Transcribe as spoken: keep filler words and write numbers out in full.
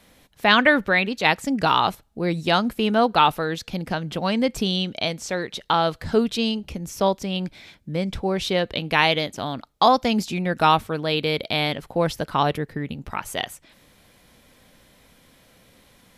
Founder of Brandy Jackson Golf, where young female golfers can come join the team in search of coaching, consulting, mentorship, and guidance on all things junior golf related, and of course the college recruiting process.